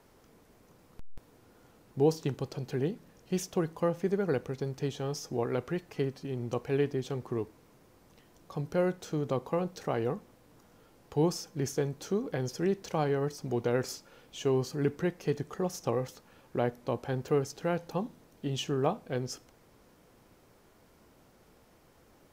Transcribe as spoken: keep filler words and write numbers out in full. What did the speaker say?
Most importantly, historical feedback representations were replicated in the validation group. Compared to the current trial, both recent two and three trials models shows replicated clusters like the ventral striatum, insula, and